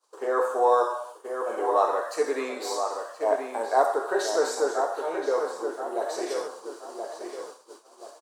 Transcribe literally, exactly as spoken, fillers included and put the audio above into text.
prepare for, prepare and do a lot of activities. A lot of activities. And after Christmas, there's a kind of relaxation. relaxation.